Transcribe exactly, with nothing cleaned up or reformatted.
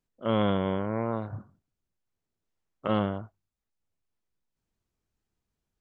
อ๋ออ่า